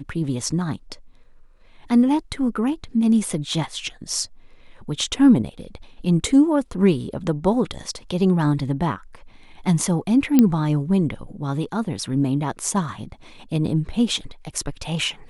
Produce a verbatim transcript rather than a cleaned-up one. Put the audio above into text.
the previous night, and led to a great many suggestions, which terminated in two or three of the boldest getting round to the back, and so entering by a window while the others remained outside in impatient expectation.